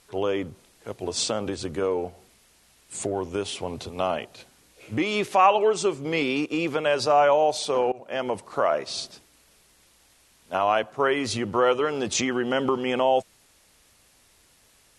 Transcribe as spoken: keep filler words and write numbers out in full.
laid a couple of Sundays ago for this one tonight. Be ye followers of me, even as I also am of Christ. Now I praise you, brethren, that ye remember me in all